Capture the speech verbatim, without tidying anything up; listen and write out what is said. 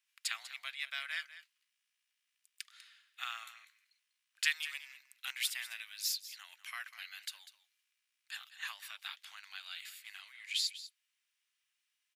tell anybody about it. Um, didn't even understand that it was, you know, a part of my mental health at that point in my life. You know, you're just